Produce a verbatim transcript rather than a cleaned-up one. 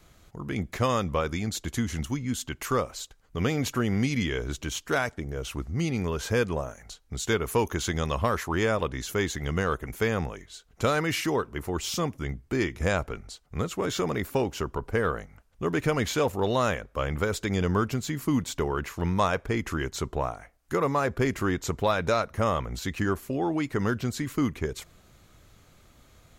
We're being conned by the institutions we used to trust. The mainstream media is distracting us with meaningless headlines instead of focusing on the harsh realities facing American families. Time is short before something big happens, and that's why so many folks are preparing. They're becoming self-reliant by investing in emergency food storage from My Patriot Supply. Go to my patriot supply dot com and secure four-week emergency food kits.